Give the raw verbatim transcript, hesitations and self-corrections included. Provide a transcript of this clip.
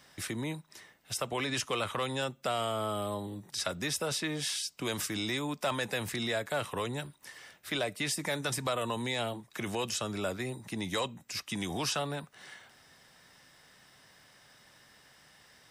Η φημή στα πολύ δύσκολα χρόνια της αντίστασης, του εμφυλίου, τα μεταεμφυλιακά χρόνια. Φυλακίστηκαν, ήταν στην παρανομία, κρυβόντουσαν δηλαδή, τους κυνηγούσαν.